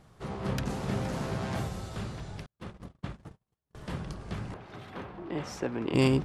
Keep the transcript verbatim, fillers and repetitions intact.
S seventy-eight.